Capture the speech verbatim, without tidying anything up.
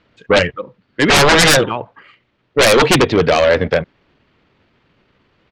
Right. Maybe yeah, we're gonna, right. We'll keep it to a dollar. I think that.